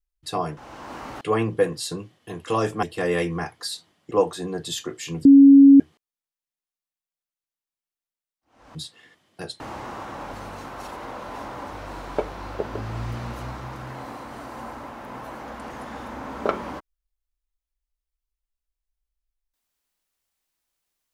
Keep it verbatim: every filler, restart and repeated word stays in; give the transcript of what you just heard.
Time. Dwayne Benson and Clive aka Max. Blogs in the description of the That's